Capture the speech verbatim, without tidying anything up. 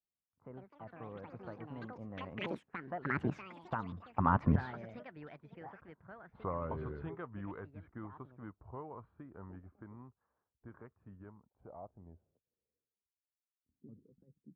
til at få strikket sådan en, en, en god Artemis sammen. Om Artemis. Så, øh, så tænker vi jo, at de skal jo, så skal vi prøve at se. Så, øh, og så tænker vi jo, at de skal jo, så skal vi prøve at se, om vi kan finde det rigtige hjem til Artemis. Må det være rigtigt?